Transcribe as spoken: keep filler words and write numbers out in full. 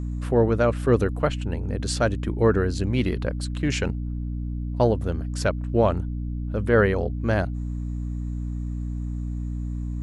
for without further questioning they decided to order his immediate execution, all of them except one, a very old man.